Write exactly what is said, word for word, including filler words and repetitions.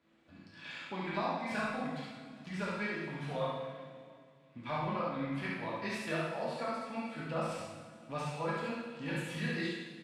Und genau dieser Punkt, dieser Predigt von vor ein paar Monaten im Februar, ist der Ausgangspunkt für das, was heute, jetzt hier ich